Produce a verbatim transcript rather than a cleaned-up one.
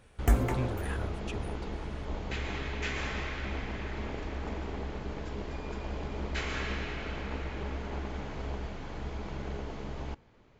What do you have, Jeanette?